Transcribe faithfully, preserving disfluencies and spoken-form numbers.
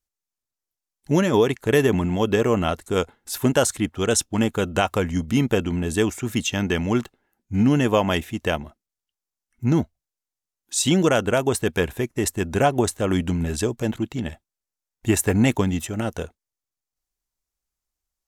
Uneori credem în mod eronat că Sfânta Scriptură spune că dacă îl iubim pe Dumnezeu suficient de mult, nu ne va mai fi teamă. Nu. Singura dragoste perfectă este dragostea lui Dumnezeu pentru tine. Este necondiționată.